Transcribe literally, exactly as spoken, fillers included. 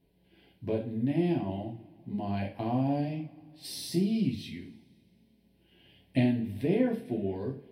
But now my eye sees you, and therefore